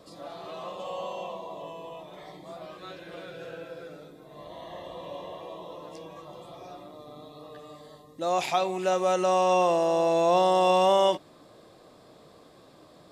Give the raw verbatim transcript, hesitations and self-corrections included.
لا حول ولا